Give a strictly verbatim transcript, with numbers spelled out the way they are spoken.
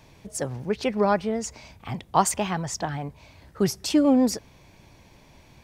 It's of Richard Rodgers and Oscar Hammerstein, whose tunes